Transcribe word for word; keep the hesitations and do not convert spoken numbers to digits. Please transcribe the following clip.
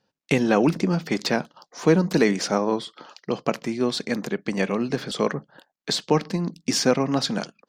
En la última fecha fueron televisados los partidos entre Peñarol Defensor Sporting y Cerro Nacional.